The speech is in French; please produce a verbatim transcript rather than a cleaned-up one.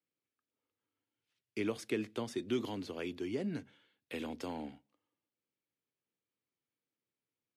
Et lorsqu'elle tend ses deux grandes oreilles de hyène, elle entend